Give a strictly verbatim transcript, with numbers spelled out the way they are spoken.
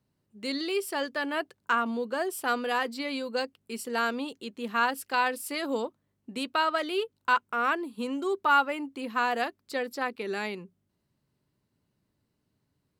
दिल्ली सल्तनत आ मुगल साम्राज्य युगक इस्लामी इतिहासकार सेहो दीपावली आ आन हिन्दू पावनि तिहारक चर्चा कयलनि।